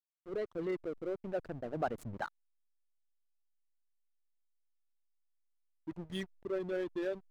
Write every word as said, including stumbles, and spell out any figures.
오래 걸릴 것으로 생각한다고 말했습니다. 미국이 우크라이나에 대한